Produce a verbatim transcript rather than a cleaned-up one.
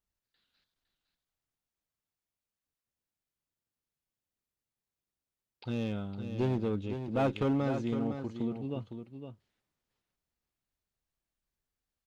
He ya, Deniz ölecekti. Belki ölmezdi, yine o kurtulurdu da.